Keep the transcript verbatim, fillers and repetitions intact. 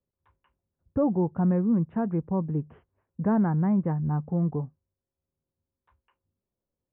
Togo, Cameroon, Chad Republic, Ghana, Niger na Congo.